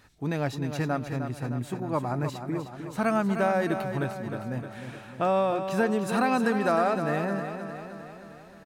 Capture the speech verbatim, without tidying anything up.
운행하시는 제 남편 기사님 수고가 많으시고요. 사랑합니다. 이렇게 보냈습니다. 네. 어, 기사님 사랑한답니다. 네.